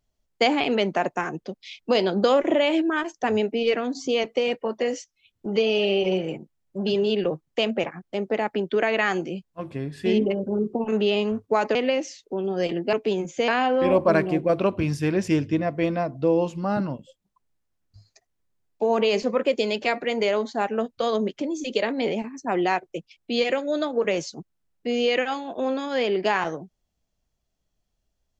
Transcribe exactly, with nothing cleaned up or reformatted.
Deja de inventar tanto. Bueno, dos resmas también pidieron siete potes de vinilo, témpera, témpera, pintura grande. Ok, sí. Pidieron también cuatro pinceles, uno delgado pincelado. Pero ¿para qué uno... cuatro pinceles si él tiene apenas dos manos? Por eso, porque tiene que aprender a usarlos todos. Es que ni siquiera me dejas hablarte. Pidieron uno grueso, pidieron uno delgado.